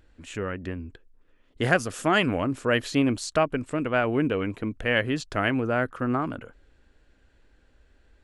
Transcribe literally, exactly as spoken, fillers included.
I'm sure I didn't. He has a fine one, for I've seen him stop in front of our window and compare his time with our chronometer.